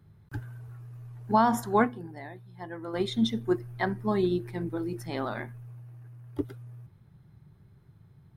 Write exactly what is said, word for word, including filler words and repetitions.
Whilst working there, he had a relationship with employee Kimberly Taylor.